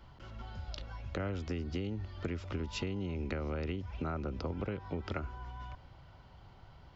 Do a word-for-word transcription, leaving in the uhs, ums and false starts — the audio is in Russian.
Каждый день при включении говорить надо доброе утро.